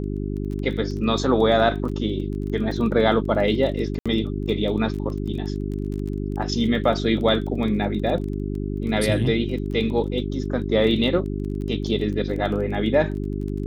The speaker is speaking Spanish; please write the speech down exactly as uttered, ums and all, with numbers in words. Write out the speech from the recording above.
que pues no se lo voy a dar porque que no es un regalo para ella, es que me dijo que quería unas cortinas. Así me pasó igual como en Navidad. En Navidad sí. Le dije, tengo X cantidad de dinero, ¿qué quieres de regalo de Navidad?